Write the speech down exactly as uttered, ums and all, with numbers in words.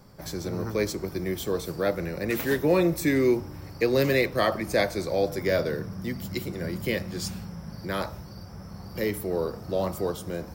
taxes and mm-hmm. replace it with a new source of revenue. And if you're going to eliminate property taxes altogether, you you know you can't just not pay for law enforcement